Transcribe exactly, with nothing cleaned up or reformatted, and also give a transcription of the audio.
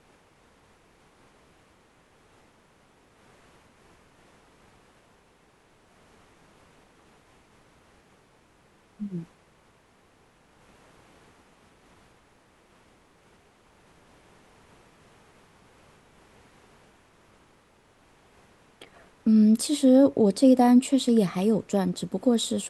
嗯。嗯，其实我这一单确实也还有赚，只不过是说